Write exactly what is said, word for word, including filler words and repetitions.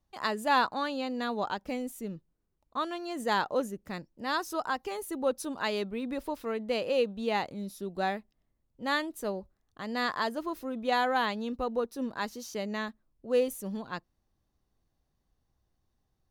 adze a ɔnyɛ na wɔ akansi mu. Ɔno nye dza odzi kan. Nanso akansi botum ayɛ biribi fofor dɛ ebia nsuguar, nantew anaa adze fofor biara a nyimpa botum ahyehyɛ na woesi ho ak